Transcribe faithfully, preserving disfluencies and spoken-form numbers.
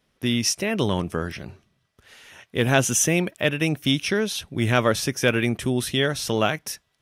the standalone version. It has the same editing features. We have our six editing tools here. Select,